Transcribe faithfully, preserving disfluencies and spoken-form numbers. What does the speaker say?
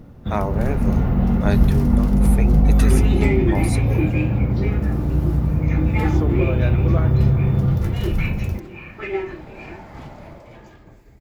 However, I do not think it is impossible.